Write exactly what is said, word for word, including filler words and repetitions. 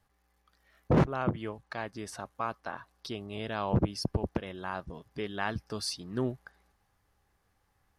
Flavio Calle Zapata, quien era obispo prelado del Alto Sinú.